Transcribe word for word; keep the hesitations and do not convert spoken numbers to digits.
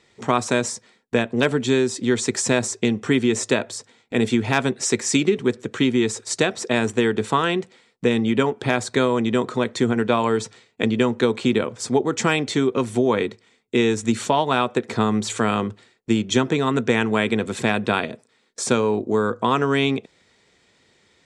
process that leverages your success in previous steps. And if you haven't succeeded with the previous steps as they're defined, then you don't pass go and you don't collect two hundred dollars and you don't go keto. So what we're trying to avoid is the fallout that comes from the jumping on the bandwagon of a fad diet. So we're honoring